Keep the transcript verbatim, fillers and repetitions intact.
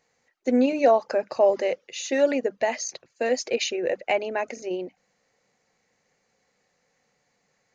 "The New Yorker" called it "surely the best first issue of any magazine.